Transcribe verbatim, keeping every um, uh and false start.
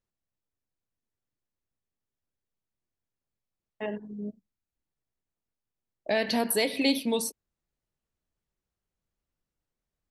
Ähm, äh, tatsächlich muss